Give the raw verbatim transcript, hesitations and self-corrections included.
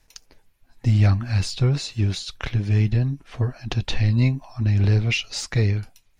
The young Astors used Cliveden for entertaining on a lavish scale.